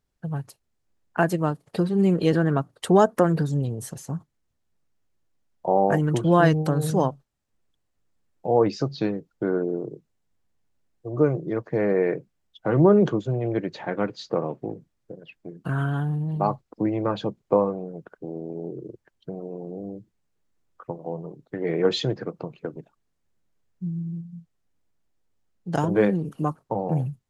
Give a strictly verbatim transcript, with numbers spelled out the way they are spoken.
맞아. 아직 막 교수님, 예전에 막 좋았던 교수님 있었어? 어, 아니면 좋아했던 교수, 수업? 어, 있었지. 그, 은근 이렇게 젊은 교수님들이 잘 가르치더라고. 그래가지고, 아, 막 부임하셨던 그 교수님, 그런 거는 되게 열심히 들었던 기억이다. 음, 근데, 나는 막, 어, 응.